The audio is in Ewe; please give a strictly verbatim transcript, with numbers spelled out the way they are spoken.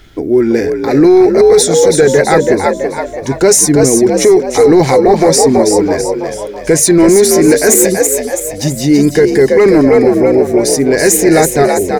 wole alo eƒe susu ɖeɖe agblɔ. Dukɔ si me wòtso alo habɔbɔ si me wòle. Kesinɔnu si le esi, dzidzi ŋkeke kple nɔnɔme vovovo si le esi la ta o.